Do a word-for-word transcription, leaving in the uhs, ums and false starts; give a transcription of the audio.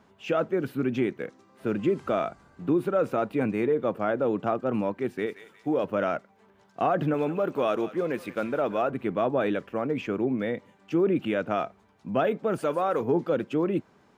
शातिर सुरजीत सुरजीत का दूसरा साथी अंधेरे का फायदा उठाकर मौके से हुआ फरार। आठ नवंबर को आरोपियों ने सिकंदराबाद के बाबा इलेक्ट्रॉनिक शोरूम में चोरी किया था। बाइक पर सवार होकर चोरी